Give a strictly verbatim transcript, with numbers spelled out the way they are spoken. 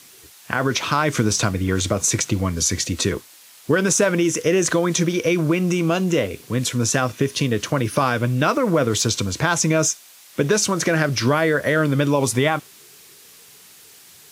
Average high for this time of the year is about sixty-one to sixty-two. We're in the seventies. It is going to be a windy Monday. Winds from the south fifteen to twenty-five. Another weather system is passing us, but this one's going to have drier air in the mid-levels of the atmosphere.